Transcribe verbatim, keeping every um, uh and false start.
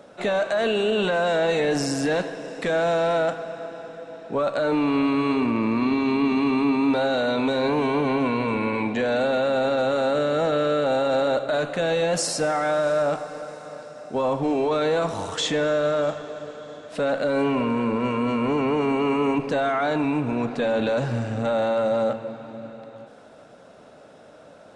كألا يزكى وأما من جاءك يسعى وهو يخشى فأنت عنه تلهى